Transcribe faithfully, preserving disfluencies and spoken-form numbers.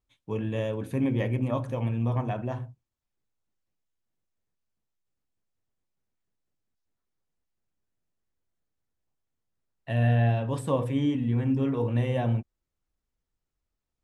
وال- والفيلم بيعجبني اكتر من المره اللي قبلها. آه بص، هو في اليومين دول اغنيه